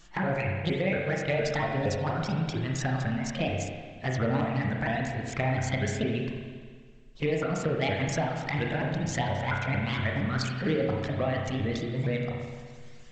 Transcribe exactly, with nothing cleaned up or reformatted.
However, Judea Westgate's tabulous wanting to himself in this case, as relying on the bribes that Scarlett had received. He was also there himself and regarded himself after a manner the most agreeable to royalty that he was able.